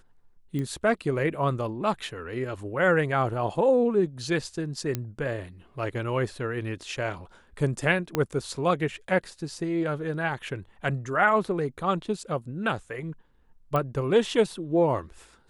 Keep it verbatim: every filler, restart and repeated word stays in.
You speculate on the luxury of wearing out a whole existence in bed, like an oyster in its shell, content with the sluggish ecstasy of inaction, and drowsily conscious of nothing but delicious warmth